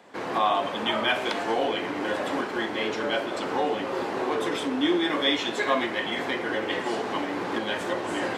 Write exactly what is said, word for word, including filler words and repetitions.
um, a new method of rolling. I mean, there's two or three major methods of rolling. What are some new innovations coming that you think are going to be cool coming in the next couple of years?